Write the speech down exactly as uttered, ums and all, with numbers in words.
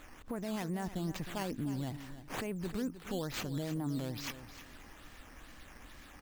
for they have nothing to fight me with, save the brute force of their numbers.